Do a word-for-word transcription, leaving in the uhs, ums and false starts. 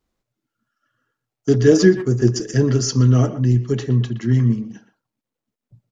The desert with its endless monotony put him to dreaming.